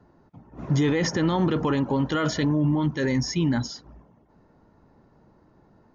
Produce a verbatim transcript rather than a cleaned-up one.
Lleva este nombre por encontrarse en un monte de encinas.